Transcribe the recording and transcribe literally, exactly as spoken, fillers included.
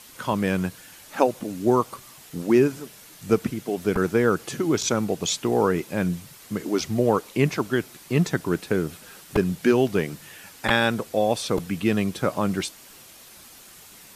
come in, help work with the people that are there to assemble the story, and it was more integra- integrative than building, and also beginning to understand